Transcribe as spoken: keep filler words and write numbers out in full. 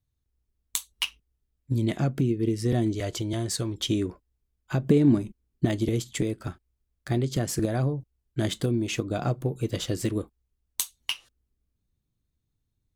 Nyine apu ibiri z'erangi ya kinyaatsi omu kiibo. Apu emwe naagiraho ekicweka kandi ekyasigaraho naakita omu maisho ga apu etashazirweho.